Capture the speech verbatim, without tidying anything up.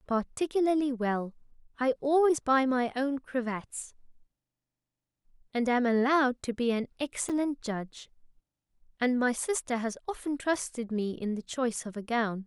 particularly well. I always buy my own cravats, and am allowed to be an excellent judge. And my sister has often trusted me in the choice of a gown.